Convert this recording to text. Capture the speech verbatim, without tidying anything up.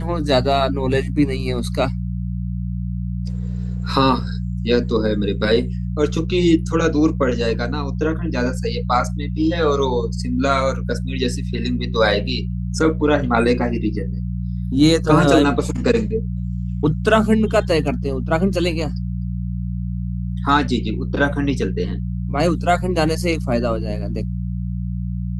हूँ, ज्यादा नॉलेज भी नहीं है उसका। हाँ, यह तो है मेरे भाई। और चूंकि थोड़ा दूर पड़ जाएगा ना, उत्तराखंड ज्यादा सही है, पास में भी है, और वो शिमला और कश्मीर जैसी फीलिंग भी तो आएगी। सब पूरा हिमालय का ही रीजन है। ये तो कहाँ है चलना भाई। पसंद करेंगे? उत्तराखंड का तय करते हैं, उत्तराखंड चले क्या? हाँ जी जी, उत्तराखंड ही चलते हैं। भाई उत्तराखंड जाने से एक फायदा हो जाएगा, देख।